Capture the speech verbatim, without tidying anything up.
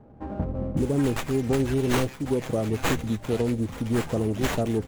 Mesdames, Messieurs, bonjour, merci d'être à l'écoute du forum du studio Kalangu par le